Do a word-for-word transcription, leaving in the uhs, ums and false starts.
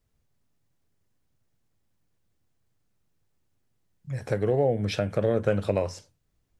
هي تجربة ومش هنكررها تاني خلاص.